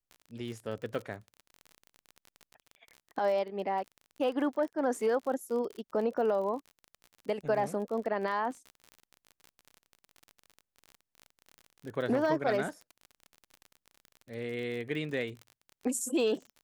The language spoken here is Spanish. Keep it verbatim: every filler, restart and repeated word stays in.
Listo, te toca. A ver, mira, ¿qué grupo es conocido por su icónico logo del Ujú. corazón con granadas? ¿De ¿No corazón con sabes cuál es? granadas? Eh, Green Day. Sí.